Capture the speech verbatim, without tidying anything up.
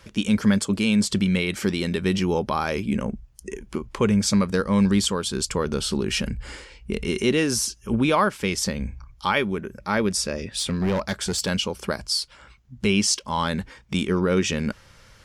the incremental gains to be made for the individual by, you know, putting some of their own resources toward the solution. It is, we are facing, I would, I would say, some real existential threats based on the erosion